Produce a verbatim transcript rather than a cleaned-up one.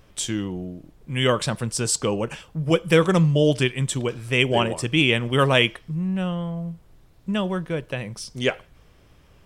to New York, San Francisco, what what they're going to mold it into what they want they it want. to be. And we're like, no, no, we're good. Thanks. Yeah.